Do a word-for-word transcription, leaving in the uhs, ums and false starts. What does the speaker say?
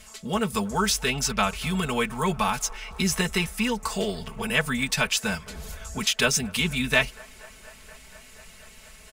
One of the worst things about humanoid robots is that they feel cold whenever you touch them, which doesn't give you that